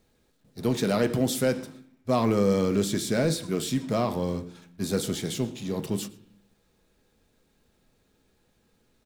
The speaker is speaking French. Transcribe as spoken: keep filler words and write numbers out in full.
Et donc il y a la réponse faite par le, le C C S, mais aussi par euh, les associations qui, entre autres,